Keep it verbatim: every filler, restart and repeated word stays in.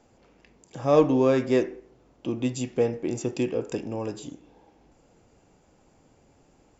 How Do I get to DigiPen Institute of Technology